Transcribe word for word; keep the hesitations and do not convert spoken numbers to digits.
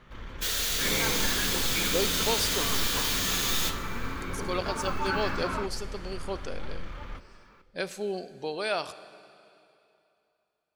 לא יתפוס אותו. אז כל אחד צריך לראות איפה הוא עושה את הבריחות האלה. איפה הוא בורח.